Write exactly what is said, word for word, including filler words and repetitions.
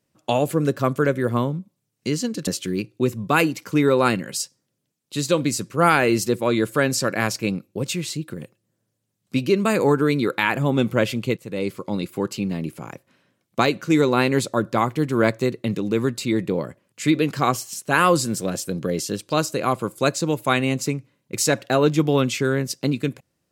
all from the comfort of your home, isn't a mystery with Byte clear aligners. Just don't be surprised if all your friends start asking, what's your secret? Begin by ordering your at-home impression kit today for only fourteen ninety-five dollars. Byte clear aligners are doctor-directed and delivered to your door. Treatment costs thousands less than braces, plus they offer flexible financing, accept eligible insurance, and you can pay